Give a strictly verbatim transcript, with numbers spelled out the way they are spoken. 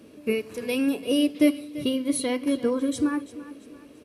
Götterlinge eten, geef de suiker door de smaak.